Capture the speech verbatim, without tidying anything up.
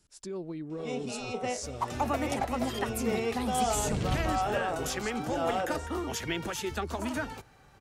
Still we rose with the sun. On va mettre la première partie de notre plan d'exécution. On sait même pas où est le coq. On sait même pas s'il est encore vivant.